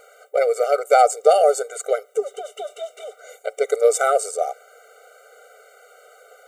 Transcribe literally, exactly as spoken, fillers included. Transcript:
when it was one hundred thousand dollars and just going doo, doo, doo, doo, doo, and picking those houses off.